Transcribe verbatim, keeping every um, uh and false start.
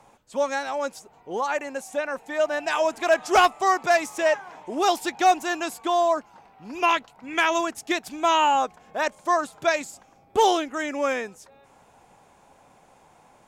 Swung on, that one's light into center field, and that one's gonna drop for a base hit. Wilson comes in to score. Mike Malowitz gets mobbed at first base. Bowling Green wins.